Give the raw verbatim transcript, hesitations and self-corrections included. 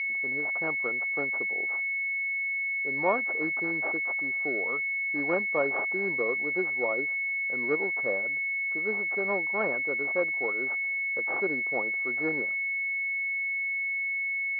in his temperance principles. In March eighteen sixty-four, he went by steamboat with his wife and little Tad to visit General Grant at his headquarters at City Point, Virginia.